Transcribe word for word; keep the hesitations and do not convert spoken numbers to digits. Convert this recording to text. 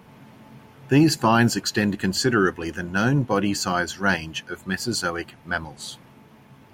These finds extend considerably the known body size range of Mesozoic mammals.